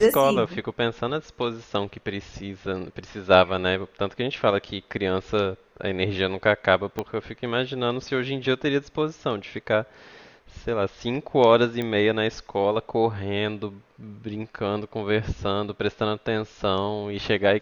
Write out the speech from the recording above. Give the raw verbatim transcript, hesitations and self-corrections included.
escola, eu assim. fico pensando na disposição que precisa, precisava, né? Tanto que a gente fala que criança, a energia nunca acaba, porque eu fico imaginando se hoje em dia eu teria disposição de ficar, sei lá, cinco horas e meia na escola, correndo, brincando, conversando, prestando atenção e chegar e